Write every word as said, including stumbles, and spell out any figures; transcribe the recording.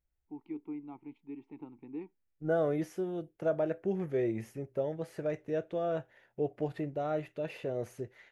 porque eu tô indo na frente deles tentando vender? Não, isso trabalha por vez. Então você vai ter a tua oportunidade, tua chance.